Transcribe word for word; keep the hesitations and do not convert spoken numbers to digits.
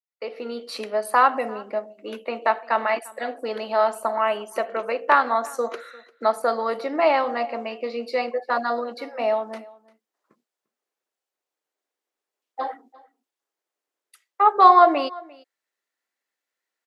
Definitiva, sabe, amiga? E tentar ficar mais tranquila em relação a isso, e aproveitar nosso nossa lua de mel, né? Que é meio que a gente ainda tá na lua de mel, né? Então, tá bom, amiga.